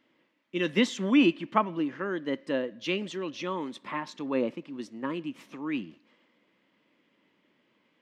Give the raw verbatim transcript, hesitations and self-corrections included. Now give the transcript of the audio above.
You know, this week, you probably heard that uh, James Earl Jones passed away. I think he was ninety-three.